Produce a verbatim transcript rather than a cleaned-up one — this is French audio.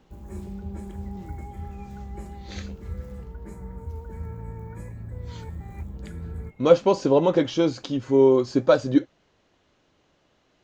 Moi, je pense que c'est vraiment quelque chose qu'il faut. C'est pas, c'est du